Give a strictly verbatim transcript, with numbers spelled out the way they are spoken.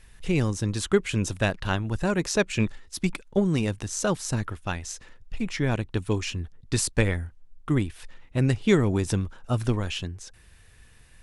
Tales and descriptions of that time, without exception, speak only of the self-sacrifice, patriotic devotion, despair, grief, and the heroism of the Russians.